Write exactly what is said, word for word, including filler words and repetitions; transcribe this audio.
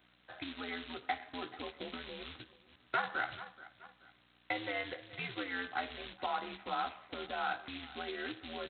these layers with export to a folder named background. And then these layers I named body slash so that these layers would